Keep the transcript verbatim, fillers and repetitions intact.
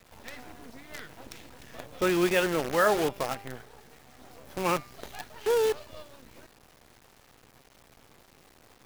Look, we got even a werewolf out here. Come on.